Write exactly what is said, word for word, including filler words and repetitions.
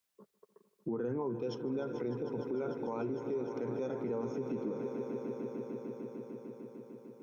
Hurrengo hauteskundeak Frente Popular koalizio ezkertiarrak irabazi zituen.